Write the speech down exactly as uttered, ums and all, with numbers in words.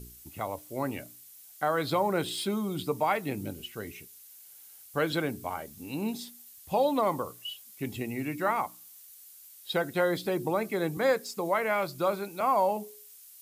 In California, Arizona sues the Biden administration. President Biden's poll numbers continue to drop. Secretary of State Blinken admits the White House doesn't know